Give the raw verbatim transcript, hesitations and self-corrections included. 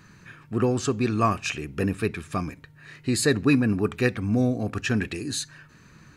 would also be largely benefited from it. He said women would get more opportunities,